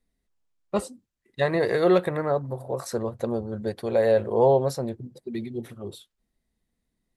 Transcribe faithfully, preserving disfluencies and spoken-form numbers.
بس يعني يقول لك ان انا اطبخ واغسل واهتم بالبيت والعيال، وهو مثلا يكون بس بيجيب الفلوس.